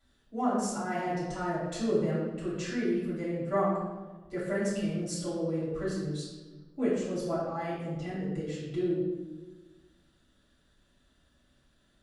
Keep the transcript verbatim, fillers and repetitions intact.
Once I had to tie up two of them to a tree for getting drunk. Their friends came and stole away the prisoners, which was what I intended they should do.